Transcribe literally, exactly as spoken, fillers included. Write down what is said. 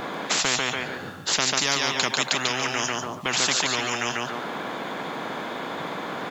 Fe. Santiago capítulo uno, versículo uno.